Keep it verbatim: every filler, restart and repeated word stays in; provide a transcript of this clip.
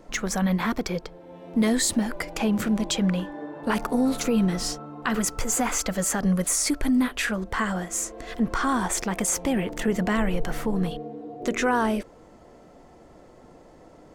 which was uninhabited. No smoke came from the chimney. Like all dreamers, I was possessed of a sudden with supernatural powers and passed like a spirit through the barrier before me. The drive